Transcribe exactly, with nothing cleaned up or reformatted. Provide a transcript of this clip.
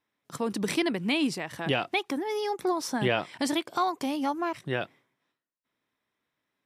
gewoon te beginnen met nee zeggen. Ja. Nee, kunnen we niet oplossen. Ja. Dan zeg ik, oh, oké, okay, jammer. Ja.